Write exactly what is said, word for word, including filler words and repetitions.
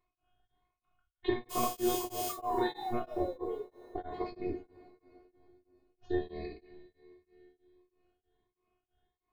que es conocido como relleno por la facilidad.